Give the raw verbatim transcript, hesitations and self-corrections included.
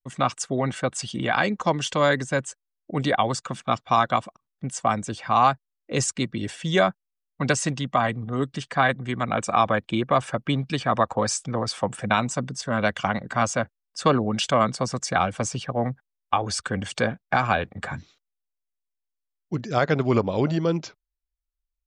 nach zweiundvierzig E Einkommensteuergesetz und die Auskunft nach Paragraph achtundzwanzig H S G B vier. Und das sind die beiden Möglichkeiten, wie man als Arbeitgeber verbindlich, aber kostenlos vom Finanzamt bzw. der Krankenkasse zur Lohnsteuer und zur Sozialversicherung Auskünfte erhalten kann. Und ärgern wohl auch niemand?